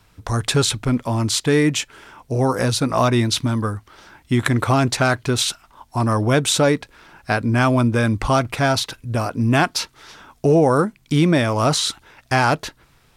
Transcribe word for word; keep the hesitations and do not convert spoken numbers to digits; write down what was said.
participant on stage or as an audience member. You can contact us on our website at now and then podcast dot net or email us at